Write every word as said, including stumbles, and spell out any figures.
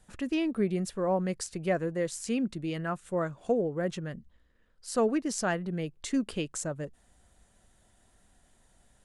After the ingredients were all mixed together, there seemed to be enough for a whole regiment, so we decided to make two cakes of it.